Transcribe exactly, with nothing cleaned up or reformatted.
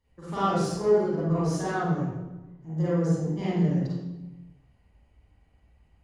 Her father scolded them both soundly, and there was an end of it.